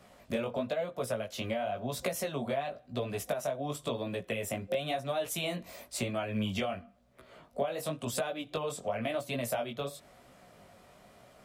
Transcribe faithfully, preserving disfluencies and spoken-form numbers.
De lo contrario, pues a la chingada. Busca ese lugar donde estás a gusto, donde te desempeñas no al cien, sino al millón. ¿Cuáles son tus hábitos? O al menos tienes hábitos.